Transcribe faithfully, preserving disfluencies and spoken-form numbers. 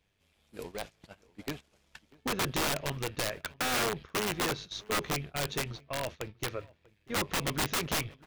Little rep, that'll be good. With a deer on the deck, all previous stalking outings are forgiven. You're probably thinking,